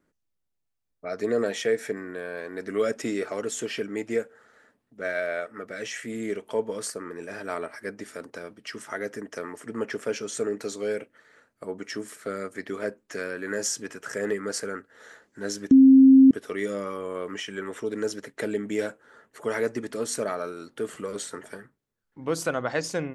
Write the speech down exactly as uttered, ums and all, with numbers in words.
بعدين انا شايف ان ان دلوقتي حوار السوشيال ميديا بقى ما بقاش فيه رقابة اصلا من الاهل على الحاجات دي، فانت بتشوف حاجات انت المفروض ما تشوفهاش اصلا وانت صغير، او بتشوف آه، فيديوهات آه، لناس بتتخانق مثلا، ناس بت... بطريقة مش اللي المفروض الناس بتتكلم بيها، فكل الحاجات دي بتأثر على الطفل اصلا، فاهم؟ بص انا بحس ان